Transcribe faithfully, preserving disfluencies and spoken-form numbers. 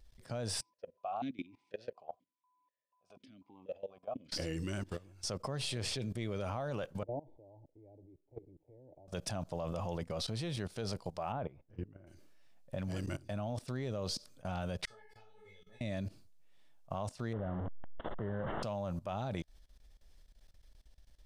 because the body, physical, is a temple of the Holy Ghost. Amen, brother. So, of course, you shouldn't be with a harlot, but also you got to be taking care of the temple of the Holy Ghost, which is your physical body. Amen. And when, Amen. And all three of those, uh, the trichotomy of man, all three of them, spirit, soul, and body,